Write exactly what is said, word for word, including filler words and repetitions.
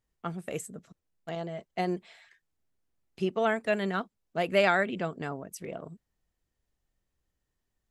on the face of the planet. And people aren't going to know. Like, they already don't know what's real.